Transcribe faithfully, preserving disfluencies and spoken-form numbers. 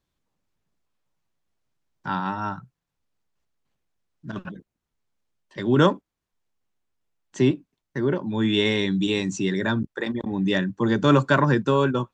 Ah, no, pero- ¿seguro? ¿Sí? ¿Seguro? Muy bien, bien, sí, el Gran Premio Mundial. Porque todos los carros de todos los